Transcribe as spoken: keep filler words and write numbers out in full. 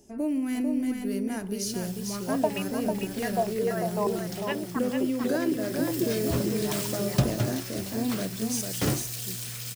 Bumwen medwe ma bisha mwaka mare mutera reba Uganda gante ya Uganda Uganda